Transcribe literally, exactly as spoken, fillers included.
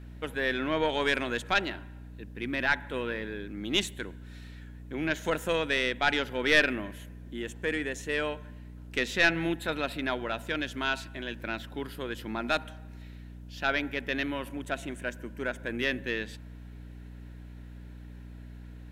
del nuevo Gobierno de España, el primer acto del ministro, un esfuerzo de varios gobiernos, y espero y deseo que sean muchas las inauguraciones más en el transcurso de su mandato. Saben que tenemos muchas infraestructuras pendientes